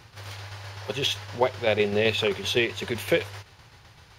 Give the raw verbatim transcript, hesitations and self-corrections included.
I just whack that in there so you can see it's a good fit.